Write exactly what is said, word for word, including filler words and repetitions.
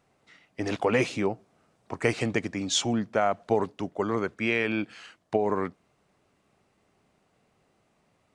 en el colegio, porque hay gente que te insulta por tu color de piel, por